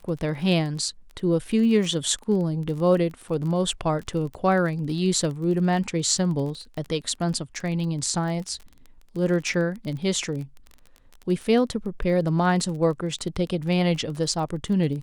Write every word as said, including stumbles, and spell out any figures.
with their hands to a few years of schooling devoted for the most part to acquiring the use of rudimentary symbols at the expense of training in science, literature, and history, we fail to prepare the minds of workers to take advantage of this opportunity.